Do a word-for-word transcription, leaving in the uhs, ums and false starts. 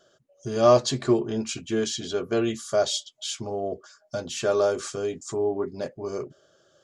The article introduces a very fast, small and shallow feed-forward network.